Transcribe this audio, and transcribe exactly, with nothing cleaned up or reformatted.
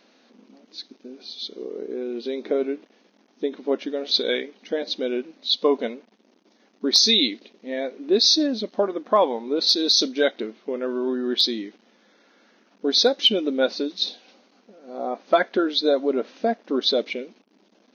Let's get this. So it is encoded. Think of what you're going to say. Transmitted. Spoken. Received. And this is a part of the problem. This is subjective whenever we receive. Reception of the message. Uh, factors that would affect reception.